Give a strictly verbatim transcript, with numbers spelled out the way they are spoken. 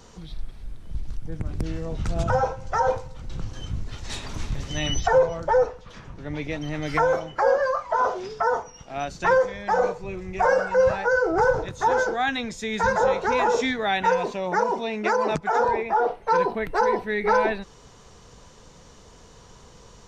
Here's my two-year-old pup. His name's Sword. We're gonna be getting him a go. Uh, stay tuned. Hopefully we can get one tonight. It's just running season, so you can't shoot right now. So hopefully we can get one up a tree. Get a quick tree for you guys.